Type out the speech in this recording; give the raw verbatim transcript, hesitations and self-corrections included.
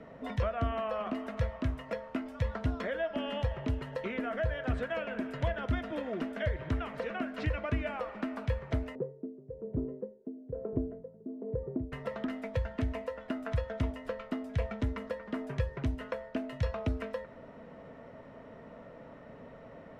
para el Emo y la Gene Nacional. Buena Pepu, el Nacional China María.